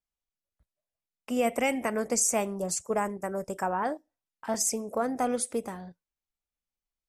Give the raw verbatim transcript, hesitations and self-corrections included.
Qui a trenta no té seny i als quaranta no té cabal, als cinquanta a l'hospital.